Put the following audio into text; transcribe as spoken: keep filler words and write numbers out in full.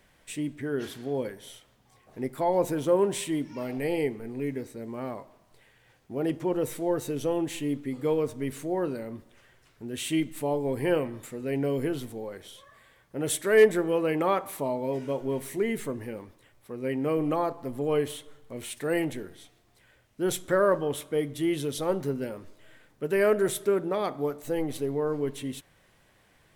sheep hear his voice. And he calleth his own sheep by name, and leadeth them out. When he putteth forth his own sheep, he goeth before them, and the sheep follow him, for they know his voice. And a stranger will they not follow, but will flee from him, for they know not the voice of strangers. This parable spake Jesus unto them, but they understood not what things they were which he spake.